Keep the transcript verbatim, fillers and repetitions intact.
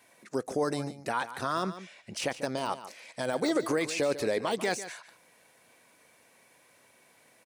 recording dot com and check them out. And uh, we have a great show today. My guest...